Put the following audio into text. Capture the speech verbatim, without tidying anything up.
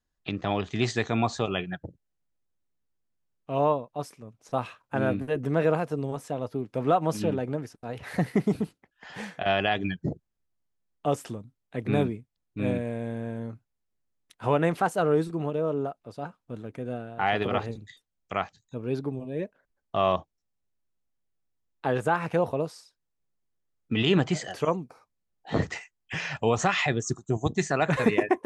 انت ما قلتليش ده كان مصري ولا اجنبي. اه اصلا صح، انا امم د- دماغي راحت انه مصري على طول. طب لا، مصري امم ولا اجنبي صحيح؟ آه لا، اجنبي. اصلا امم اجنبي. امم آه... هو انا ينفع اسال رئيس جمهورية ولا لا، صح ولا كده عادي، تعتبر براحتك. هند؟ براحتك. طب رئيس جمهورية. اه. ارزعها كده وخلاص. ليه ما تسأل؟ ترامب. هو صح، بس كنت المفروض تسأل اكتر يعني.